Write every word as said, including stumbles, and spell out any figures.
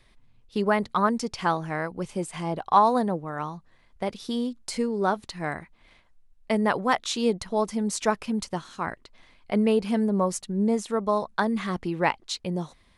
He went on to tell her, with his head all in a whirl, that he, too, loved her, and that what she had told him struck him to the heart and made him the most miserable, unhappy wretch in the whole world.